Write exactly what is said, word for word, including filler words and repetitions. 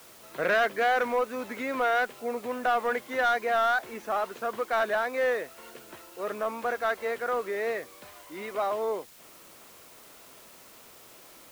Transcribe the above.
गैर मौजूदगी में कुणकुंडा बन के आ गया, हिसाब सब का लेंगे और नंबर का क्या करोगे ई बाहो।